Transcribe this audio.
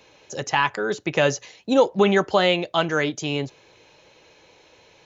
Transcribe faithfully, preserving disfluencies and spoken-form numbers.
attackers because, you know, when you're playing under eighteens,